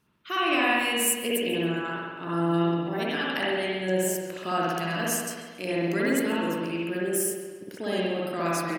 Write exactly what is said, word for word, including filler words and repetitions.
Hi guys, it's Anna. Um, right now I'm editing this podcast, and Brittany's not with me. Brittany's playing lacrosse right